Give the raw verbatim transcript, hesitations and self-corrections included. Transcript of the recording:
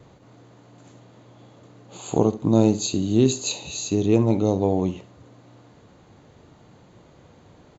в фортнайте есть сиреноголовый